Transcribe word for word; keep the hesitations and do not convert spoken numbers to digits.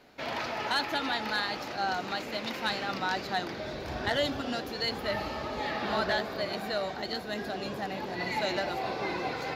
After my match, uh, my semi-final match, I, I don't even know today's the Mother's Day, so I just went on the internet and I saw a lot of people